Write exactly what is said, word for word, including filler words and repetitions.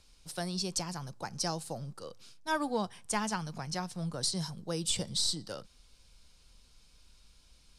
分一些家长的管教风格。那如果家长的管教风格是很威权式的，